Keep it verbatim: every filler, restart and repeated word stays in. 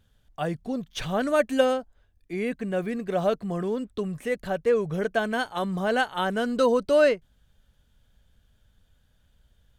ऐकून छान वाटलं! एक नवीन ग्राहक म्हणून तुमचे खाते उघडताना आम्हाला आनंद होतोय.